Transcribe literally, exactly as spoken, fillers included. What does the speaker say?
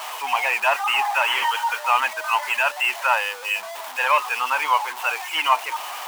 tu magari da artista, io personalmente sono qui da artista e, e delle volte non arrivo a pensare fino a che